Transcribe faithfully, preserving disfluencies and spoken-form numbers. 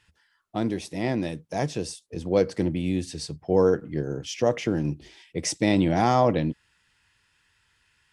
understand that that just is what's going to be used to support your structure and expand you out. And